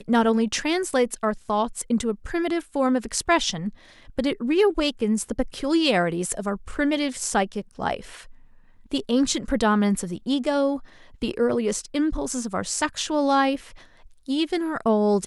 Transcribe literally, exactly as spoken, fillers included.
It not only translates our thoughts into a primitive form of expression, but it reawakens the peculiarities of our primitive psychic life. The ancient predominance of the ego, the earliest impulses of our sexual life, even our old